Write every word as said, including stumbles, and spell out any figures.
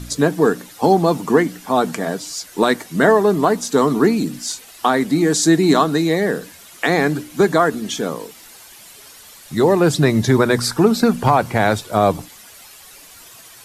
Network, home of great podcasts like Marilyn Lightstone Reads, Idea City on the Air, and The Garden Show. You're listening to an exclusive podcast of